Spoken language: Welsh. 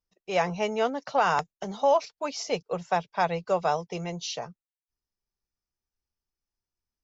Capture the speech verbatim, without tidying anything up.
i anghenion y claf yn hollbwysig wrth ddarparu gofal dimensia.